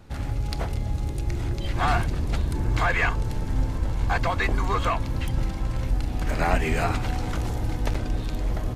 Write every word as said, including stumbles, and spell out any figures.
Ah, très bien. Attendez de nouveaux ordres. Là, les gars.